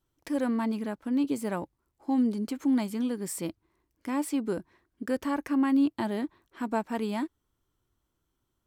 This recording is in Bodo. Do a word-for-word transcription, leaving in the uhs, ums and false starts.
धोरोम मानिग्राफोरनि गेजेराव ह'म दिन्थिफुंनायजों लोगोसे गासैबो गोथार खामानि आरो हाबाफारिया